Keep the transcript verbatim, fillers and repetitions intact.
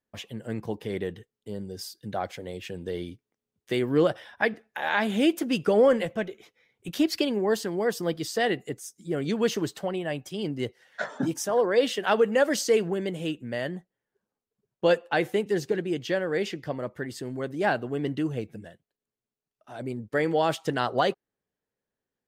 and inculcated in this indoctrination. They, they really, I, I hate to be going, but it, it keeps getting worse and worse. And like you said, it, it's, you know, you wish it was twenty nineteen, the, the acceleration. I would never say women hate men, but I think there's going to be a generation coming up pretty soon where, the, yeah, the women do hate the men. I mean, brainwashed to not like